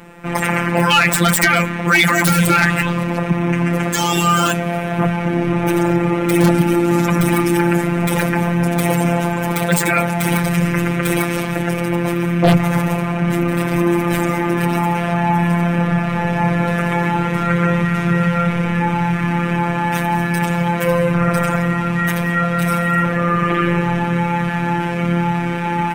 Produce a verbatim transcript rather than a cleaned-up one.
Right, let's go. Regroup and attack. Go on. Let's go.